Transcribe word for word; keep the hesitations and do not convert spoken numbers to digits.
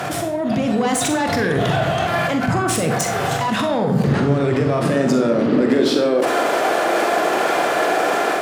For Big West record. And perfect at home. We wanted to give our fans a, a good show.